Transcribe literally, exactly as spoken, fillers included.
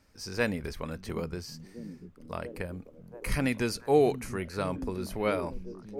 There's any, there's one or two others, like um, Canada's Oat, for example, as well.